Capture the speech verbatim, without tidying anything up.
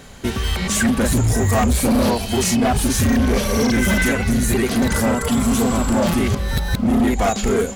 Je suis à ce programme sonore, vos synapses s'ouvrent. On les interdisent et les contraintes qui vous ont implanté. N'ayez pas peur,